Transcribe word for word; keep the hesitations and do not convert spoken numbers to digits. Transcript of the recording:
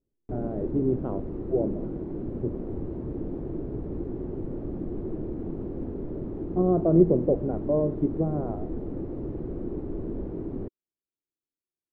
ใช่ที่มีข่าวท่วมอ่ะอ่าตอนนี้ฝนตกหนักก็คิดว่า